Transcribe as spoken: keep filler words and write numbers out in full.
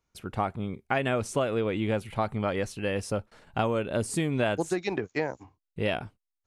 we're talking. I know slightly what you guys were talking about yesterday, so I would assume that we'll dig into it. Yeah. Yeah.